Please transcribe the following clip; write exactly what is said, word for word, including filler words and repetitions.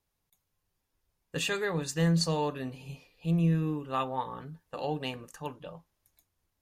The sugar was then sold in Hinulawan, the old name of Toledo.